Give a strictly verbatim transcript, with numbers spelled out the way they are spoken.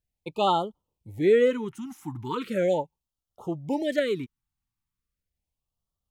काल वेळेर वचून फुटबॉल खेळ्ळो. खुब्ब मजा आयली.